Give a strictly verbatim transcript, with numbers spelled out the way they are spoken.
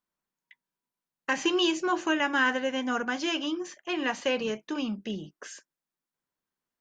Asimismo fue la madre de Norma Jenkins en la serie Twin Peaks.